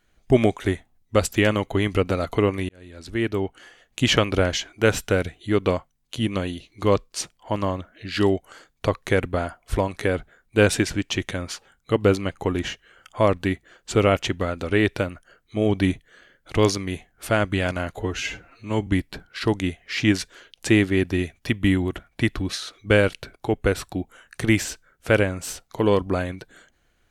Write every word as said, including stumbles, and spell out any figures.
Pumukli, Bastiano Coimbra de la Coloniaiaz Védó, Kis András, Dexter, Joda, Kínai, Gatz, Hanan, Zsó, Takkerbá, Flanker, Delsis with Chickens, Gabez McCollis, Hardy, Sir Archibald a Réten, Módi, Rozmi, Fábián Ákos, Nobit, Sogi, Siz, cé vé dé, Tibiur, Titus, Bert, Kopescu, Krisz, Ferenc, Colorblind,